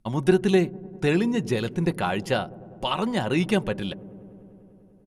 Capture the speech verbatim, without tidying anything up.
സമുദ്രത്തിലെ തെളിഞ്ഞ ജലത്തിന്റെ കാഴ്ച പറഞ്ഞറിയിക്കാൻ പറ്റില്ല.